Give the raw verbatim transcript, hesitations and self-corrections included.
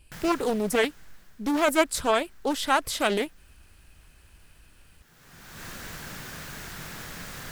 report অনুযায়ী দু হাজার ছয় ও সাত সালে